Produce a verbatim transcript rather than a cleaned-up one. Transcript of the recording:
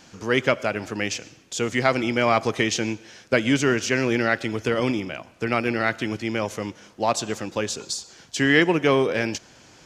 break up that information. So if you have an email application, that user is generally interacting with their own email. They're not interacting with email from lots of different places. So you're able to go and